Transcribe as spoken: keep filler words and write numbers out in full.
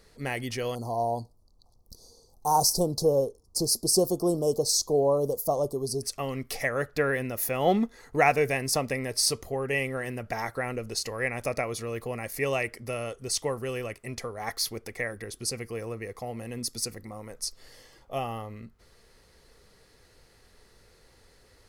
Maggie Gyllenhaal, asked him to to specifically make a score that felt like it was its own character in the film rather than something that's supporting or in the background of the story. And I thought that was really cool. And I feel like the, the score really like interacts with the character, specifically Olivia Colman, in specific moments. Um,